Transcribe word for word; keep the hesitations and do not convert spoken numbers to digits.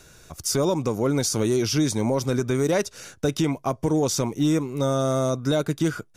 в целом довольны своей жизнью. Можно ли доверять таким опросам и э, для каких